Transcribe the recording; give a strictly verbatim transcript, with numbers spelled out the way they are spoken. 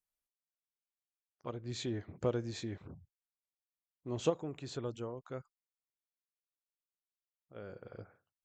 Pare di sì, pare di sì. Non so con chi se la gioca. Eh,